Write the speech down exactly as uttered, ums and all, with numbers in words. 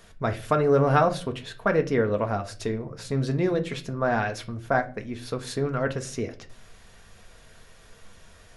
My funny little house, which is quite a dear little house too, assumes a new interest in my eyes from the fact that you so soon are to see it.